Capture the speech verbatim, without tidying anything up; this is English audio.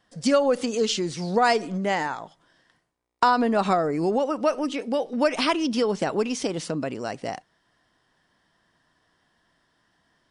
deal with the issues right now. I'm in a hurry. Well, what, what, what would you, what, what, how do you deal with that? What do you say to somebody like that?